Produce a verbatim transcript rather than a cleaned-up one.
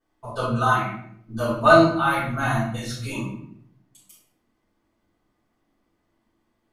Of the blind, the one-eyed man is king.